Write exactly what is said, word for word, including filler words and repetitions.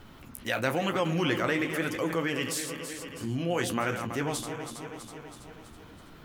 Ja, daar vond ik wel moeilijk. Alleen ik vind het ook alweer iets moois. Maar het, dit was...